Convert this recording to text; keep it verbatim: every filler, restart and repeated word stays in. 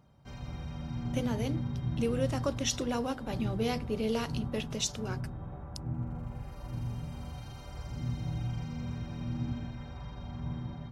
Dena den, liburuetako testu lauak baino hobeak direla hipertestuak.